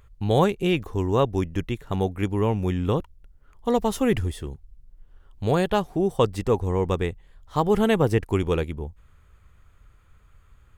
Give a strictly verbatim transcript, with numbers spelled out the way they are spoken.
মই এই ঘৰুৱা বৈদ্যুতিক সামগ্ৰীবোৰৰ মূল্যত অলপ আচৰিত হৈছোঁ। মই এটা সু-সজ্জিত ঘৰৰ বাবে সাৱধানে বাজেট কৰিব লাগিব।